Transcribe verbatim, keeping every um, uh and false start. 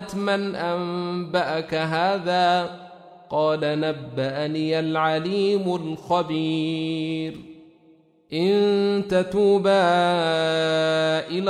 من أنبأك هذا؟ قال نبأني العليم الخبير. إن تتوبا إلى